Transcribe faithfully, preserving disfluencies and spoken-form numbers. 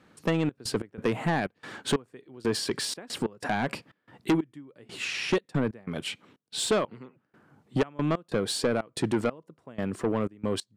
thing in the Pacific that they had. So if it was a successful attack, it would do a shit ton of damage. So, mm-hmm. Yamamoto set out to develop the plan for one of the most